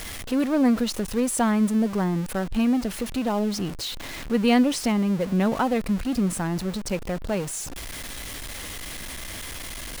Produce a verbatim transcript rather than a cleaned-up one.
he would relinquish the three signs in the glen for a payment of fifty dollars each, with the understanding that no other competing signs were to take their place.